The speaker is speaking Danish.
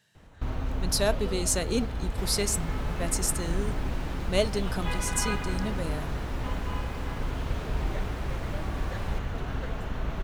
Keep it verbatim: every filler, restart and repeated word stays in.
Man tør bevæge sig ind i processen og være til stede med al den kompleksitet, det indebærer.